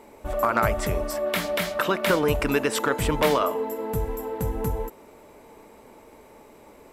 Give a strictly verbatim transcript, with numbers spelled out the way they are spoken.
on iTunes. Click the link in the description below.